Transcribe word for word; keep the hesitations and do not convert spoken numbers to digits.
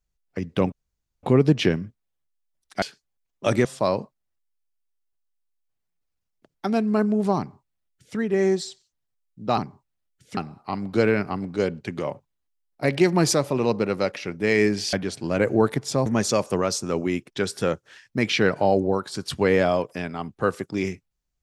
I don't go to the gym. I, I get foul. And then I move on. Three days, done. Done. I'm good. I'm good to go. I give myself a little bit of extra days. I just let it work itself. Myself the rest of the week just to make sure it all works its way out and I'm perfectly